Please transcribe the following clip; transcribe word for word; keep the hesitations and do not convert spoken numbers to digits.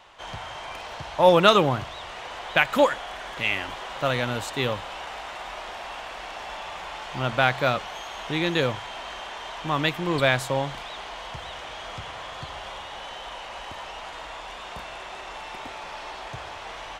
Oh, another one. Back court. Damn. Thought I got another steal. I'm gonna back up. What are you gonna do? Come on, make a move, asshole.